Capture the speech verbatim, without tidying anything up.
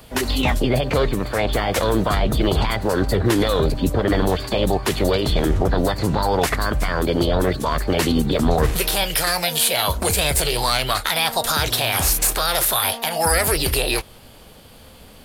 The G M. He's the head coach of a franchise owned by Jimmy Haslam, so who knows, if you put him in a more stable situation with a less volatile compound in the owner's box, maybe you'd get more. The Ken Carman Show with Anthony Lima on Apple Podcasts, Spotify, and wherever you get your